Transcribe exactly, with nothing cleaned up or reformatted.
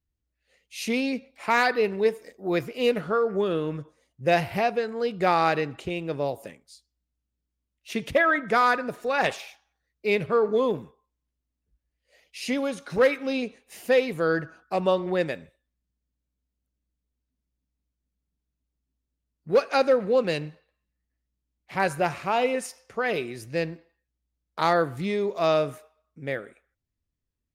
She had in with, within her womb the heavenly God and King of all things. She carried God in the flesh in her womb. She was greatly favored among women. What other woman has the highest praise than our view of Mary?